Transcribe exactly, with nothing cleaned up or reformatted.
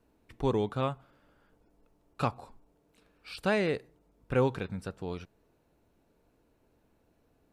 poruka. Kako? Šta je preokretnica tvojeg života?